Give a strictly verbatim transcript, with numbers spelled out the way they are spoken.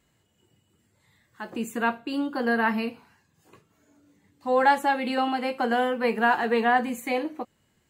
हा तिसरा pink colour आहे। थोडासा व्हिडिओ मध्ये कलर वेगळा वेगळा दिसेल,